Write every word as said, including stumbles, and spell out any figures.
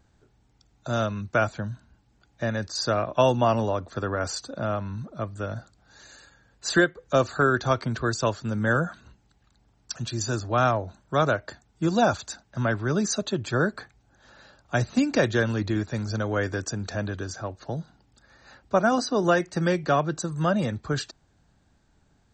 um, bathroom, and it's uh, all monologue for the rest um, of the strip of her talking to herself in the mirror. And she says, "Wow, Ruddock, you left. Am I really such a jerk? I think I generally do things in a way that's intended as helpful. But I also like to make gobbets of money and push